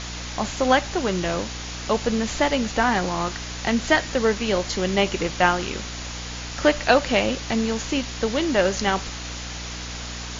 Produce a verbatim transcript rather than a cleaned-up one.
I'll select the window, open the Settings dialog, and set the reveal to a negative value. Click OK and you'll see that the windows now